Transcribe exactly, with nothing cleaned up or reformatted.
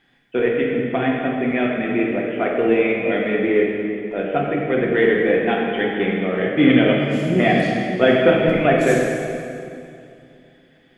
So if you can find something else, maybe it's like cycling, or maybe it's uh, something for the greater good, not drinking, or, you know, yeah, like something like this.